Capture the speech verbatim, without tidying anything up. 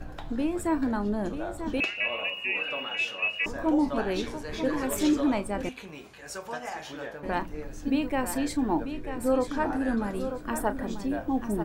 बे जाहोनावनो बे महरै गोथारसिन होनाय जादों। बे गासै समाव जर'खा धोरोमारि आसारखान्थि मावफुङो।